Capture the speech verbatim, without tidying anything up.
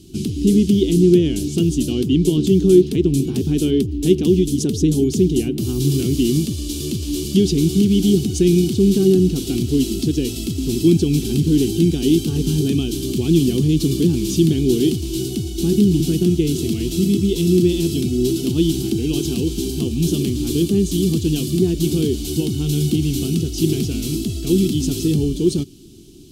T V B Anywhere 新時代點播專區啟動大派對，喺九月二十四號星期日下午兩點，邀請 T V B 紅星鐘嘉欣及鄧佩儀出席，同觀眾近距離傾偈，大派禮物，玩完遊戲仲舉行簽名會。快啲免費登記成為 T V B Anywhere App 用戶，就可以排隊攞籌，頭五十名排隊 fans 可進入 V I P 區，獲限量紀念品及簽名相。九月二十四號早上。